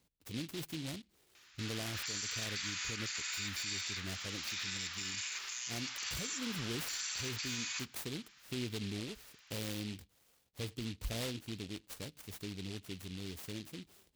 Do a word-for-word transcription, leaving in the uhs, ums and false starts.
It's an interesting one. In the last one, the card that you permit that she was good enough. I think she can win again. Um, Caitlin's West has been excellent through the north and has been playing through the wet tracks for Stephen Orchards and Maria Sampson.